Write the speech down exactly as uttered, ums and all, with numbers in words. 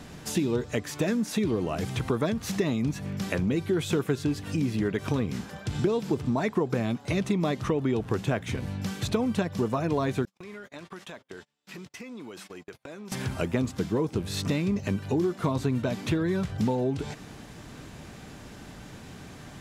Sealer extends sealer life to prevent stains and make your surfaces easier to clean. Built with Microban antimicrobial protection, StoneTech Revitalizer Cleaner and Protector continuously defends against the growth of stain and odor-causing bacteria, mold,